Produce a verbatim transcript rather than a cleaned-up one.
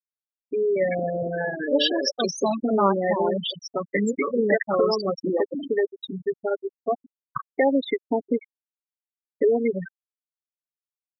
Et euh, je sens qu'on a un je sens que c'est une chose qui a fait l'habitude de faire du sport. Car je suis trempée. C'est bon, les gars.